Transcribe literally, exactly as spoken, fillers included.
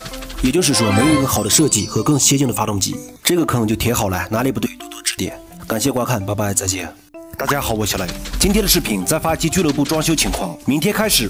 也就是说，没有一个好的设计和更先进的发动机，这个坑就填好了，哪里不对多多指点。感谢观看，拜拜，再见。大家好，我小雷。今天的视频在发起俱乐部装修情况，明天开始